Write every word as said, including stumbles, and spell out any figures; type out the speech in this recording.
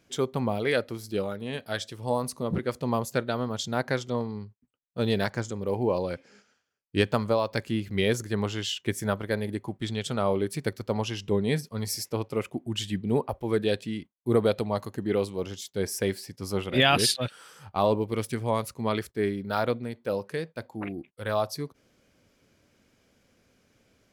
čo to mali a to vzdelanie a ešte v Holandsku, napríklad v tom Amsterdame máš na každom, no nie na každom rohu, ale je tam veľa takých miest, kde môžeš, keď si napríklad niekde kúpiš niečo na ulici, tak to tam môžeš doniesť, oni si z toho trošku učdibnú a povedia ti, urobia tomu ako keby rozbor, že či to je safe si to zožrať. Jasne. Alebo proste v Holandsku mali v tej národnej telke takú reláciu,